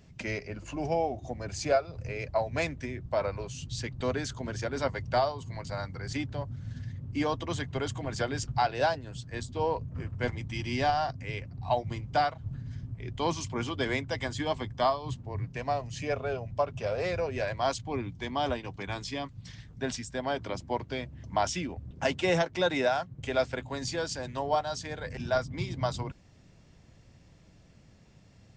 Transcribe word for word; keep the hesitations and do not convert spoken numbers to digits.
que el flujo comercial eh, aumente para los sectores comerciales afectados, como el San Andresito, y otros sectores comerciales aledaños. Esto eh, permitiría eh, aumentar eh, todos sus procesos de venta que han sido afectados por el tema de un cierre de un parqueadero y además por el tema de la inoperancia del sistema de transporte masivo. Hay que dejar claridad que las frecuencias eh, no van a ser las mismas sobre